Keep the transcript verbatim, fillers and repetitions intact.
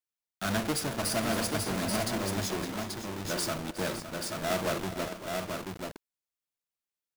En aquesta façana destaca una imatge de Jesus de Sant Miquel, de Sant ha perdut la